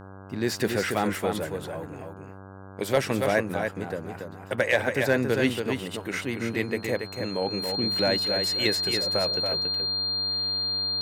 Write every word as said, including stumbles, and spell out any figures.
Die Liste verschwamm vor seinen Augen. Es war schon weit nach Mitternacht, aber er hatte seinen Bericht noch nicht geschrieben, den der Captain morgen früh gleich als erstes erwartet hatte.